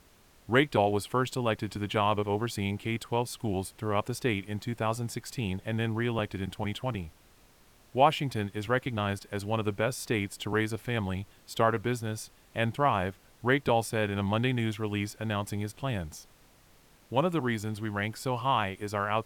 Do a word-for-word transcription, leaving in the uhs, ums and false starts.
Raikdal was first elected to the job of overseeing K through twelve schools throughout the state in two thousand sixteen and then re-elected in twenty twenty. Washington is recognized as one of the best states to raise a family, start a business, and thrive, Raikdal said in a Monday news release announcing his plans. One of the reasons we rank so high is our outstanding